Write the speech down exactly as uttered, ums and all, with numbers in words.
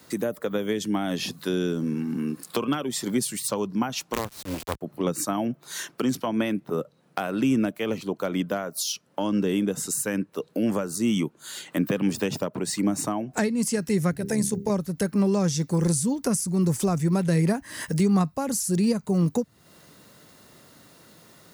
necessidade cada vez mais de tornar os serviços de saúde mais próximos da população, principalmente ali naquelas localidades onde ainda se sente um vazio em termos desta aproximação. A iniciativa, que tem suporte tecnológico, resulta, segundo Flávio Madeira, de uma parceria com